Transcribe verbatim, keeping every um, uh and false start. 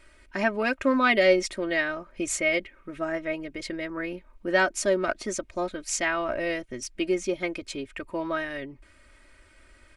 "I have worked all my days till now," he said, reviving a bitter memory, "without so much as a plot of sour earth as big as your handkerchief to call my own."